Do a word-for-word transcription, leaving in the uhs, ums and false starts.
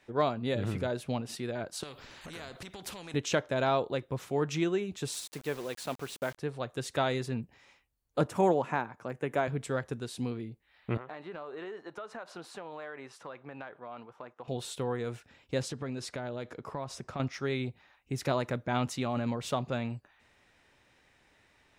run. Yeah, mm-hmm. if you guys want to see that. So yeah, people told me to check that out like before Geely, just to give it like some perspective. Like this guy isn't a total hack, like the guy who directed this movie. Mm-hmm. And you know, it is, it does have some similarities to like Midnight Run, with like the whole story of he has to bring this guy like across the country. He's got like a bounty on him or something.